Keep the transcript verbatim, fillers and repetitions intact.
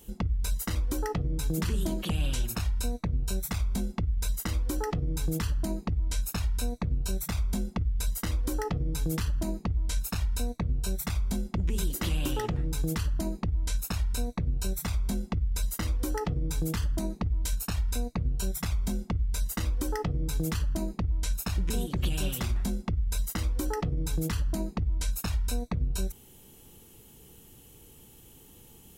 D-Game. B-Game. B-Game.